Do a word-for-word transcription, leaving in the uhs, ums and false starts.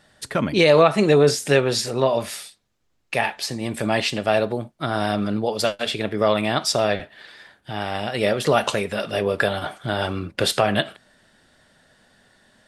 It's coming. Yeah, well, I think there was there was a lot of gaps in the information available, um, and what was actually going to be rolling out. So, uh, yeah, it was likely that they were going to um, postpone it.